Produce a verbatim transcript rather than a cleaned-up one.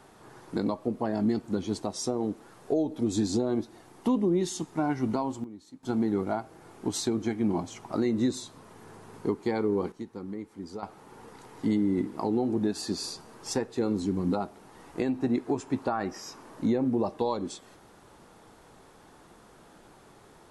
né, no acompanhamento da gestação, outros exames, tudo isso para ajudar os municípios a melhorar o seu diagnóstico. Além disso, eu quero aqui também frisar que ao longo desses sete anos de mandato, entre hospitais e ambulatórios,